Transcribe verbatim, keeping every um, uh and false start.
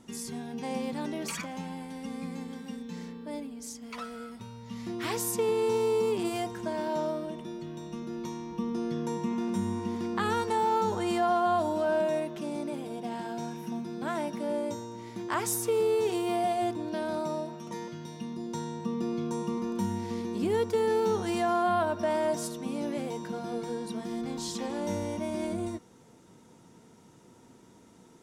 Soon they'd understand when he said, I see a cloud. I know you're working it out for my good. I see it now. You do your best miracles when it shouldn't.